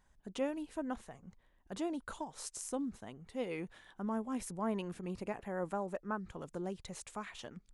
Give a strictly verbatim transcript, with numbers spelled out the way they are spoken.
A journey for nothing. A journey costs something, too, and my wife's whining for me to get her a velvet mantle of the latest fashion.